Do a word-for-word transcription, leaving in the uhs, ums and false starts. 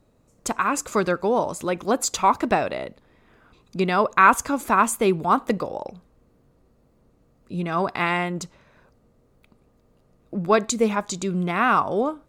to ask for their goals. Like, let's talk about it. You know, ask how fast they want the goal. You know, and what do they have to do now